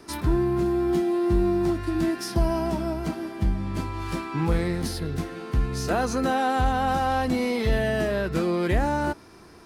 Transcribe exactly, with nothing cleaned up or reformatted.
Спутница, мысль, сознание дуря.